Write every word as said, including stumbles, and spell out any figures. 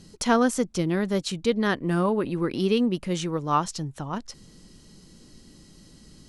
Tell us at dinner that you did not know what you were eating because you were lost in thought?